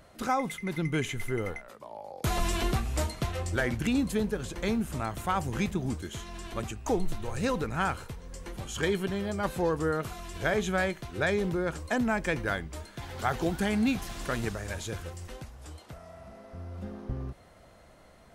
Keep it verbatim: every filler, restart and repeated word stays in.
Trouwt met een buschauffeur. Lijn drieëntwintig is een van haar favoriete routes, want je komt door heel Den Haag. Van Scheveningen naar Voorburg, Rijswijk, Leijenburg en naar Kijkduin. Waar komt hij niet, kan je bijna zeggen.